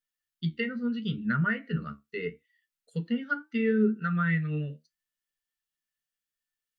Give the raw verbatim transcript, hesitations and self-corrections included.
一定のその時期に名前っていうのがあって、古典派っていう名前の